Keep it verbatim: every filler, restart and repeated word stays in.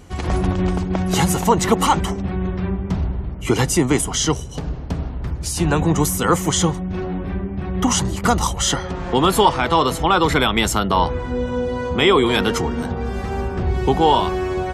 严子凤，你这个叛徒！原来晋卫所失火，西南公主死而复生，都是你干的好事儿。我们做海盗的从来都是两面三刀，没有永远的主人。不过，